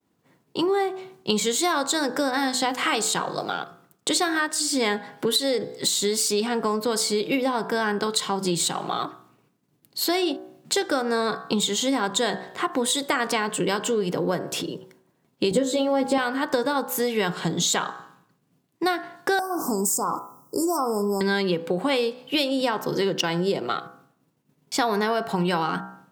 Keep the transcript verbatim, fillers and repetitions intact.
因为饮食失调症的个案实在太少了嘛，就像他之前不是实习和工作其实遇到的个案都超级少嘛，所以这个呢，饮食失调症它不是大家主要注意的问题，也就是因为这样，他得到资源很少，那个案很少，医疗人员呢也不会愿意要走这个专业嘛。像我那位朋友啊，